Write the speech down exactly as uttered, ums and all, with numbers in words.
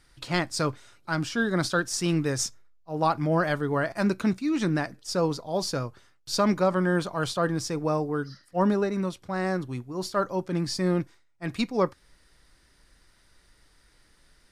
You can't. So I'm sure you're going to start seeing this a lot more everywhere. And the confusion that sows also, some governors are starting to say, well, we're formulating those plans. We will start opening soon. And people are